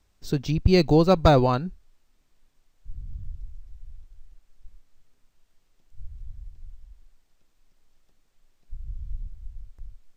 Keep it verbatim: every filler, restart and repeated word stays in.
So G P A goes up by one.